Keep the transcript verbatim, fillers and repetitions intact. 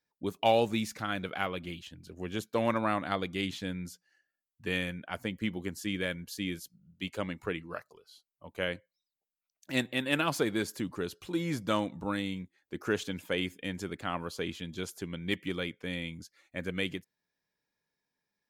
with all these kind of allegations. If we're just throwing around allegations, then I think people can see that and see it's becoming pretty reckless. Okay. And, and, and I'll say this too, Chris, please don't bring the Christian faith into the conversation just to manipulate things and to make it